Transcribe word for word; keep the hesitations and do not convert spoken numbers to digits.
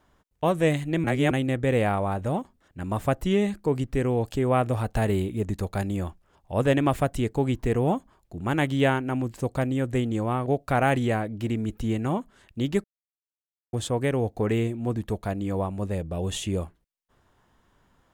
Othe nĩ magianaine mbere ya watho na mabatie kũgitĩrwo kĩwatho hatarĩ gĩthutũkanio. Othe nĩ mabatie kũgitĩrwo kumanagia na mũthutũkanio thĩinĩ wa gũkararia ngirimiti ĩno, ningĩ gũcogerwo kũrĩ mũthutũkanio wa mũthemba ũcio.